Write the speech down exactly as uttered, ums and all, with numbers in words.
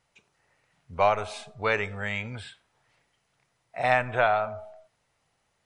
bought us wedding rings. And uh,